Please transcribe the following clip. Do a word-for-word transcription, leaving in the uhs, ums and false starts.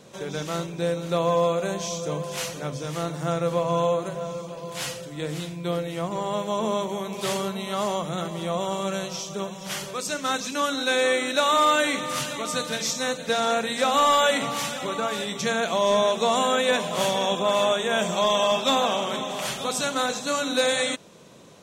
دل من دلدارش تو، نبض من هر باره توی این دنیا و اون دنیا هم یارش تو. واسه مجنون لیلای، واسه تشنه دریای، خدایی که آقای آقای آقای. واسه مجنون لیلای